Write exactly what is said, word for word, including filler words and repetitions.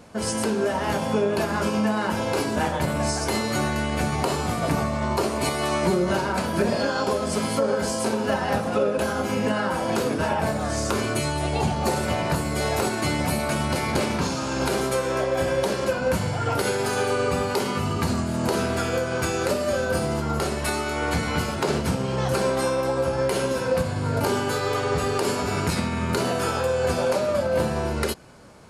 To laugh, but I'm not relaxed. Well, I bet I was the first to laugh, but I'm not relaxed.